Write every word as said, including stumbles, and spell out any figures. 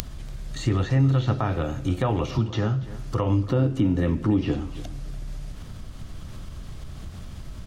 Si la cendra s'apaga i cau la sutja, prompte tindrem pluja.